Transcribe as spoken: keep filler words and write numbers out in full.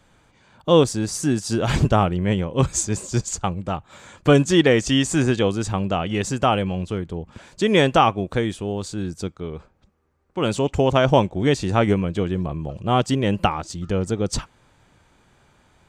二十四支安打里面有二十支长打，本季累积四十九支长打，也是大联盟最多。今年大谷可以说是这个不能说脱胎换骨，因为其实他原本就已经蛮猛。那今年打击的这个